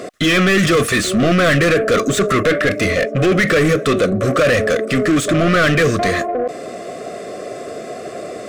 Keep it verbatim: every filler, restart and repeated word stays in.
ये मेल जोफिस मुंह में अंडे रखकर उसे प्रोटेक्ट करती है, वो भी कई हफ्तों तक भूखा रहकर, क्योंकि उसके मुंह में अंडे होते हैं।